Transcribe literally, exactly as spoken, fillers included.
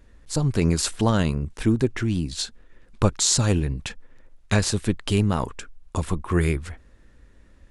Something is flying through the trees, but silent, as if it came out of a grave.